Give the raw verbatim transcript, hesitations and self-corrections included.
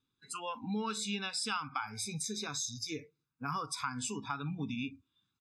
说摩西呢向百姓赐下十诫，然后阐述他的目的。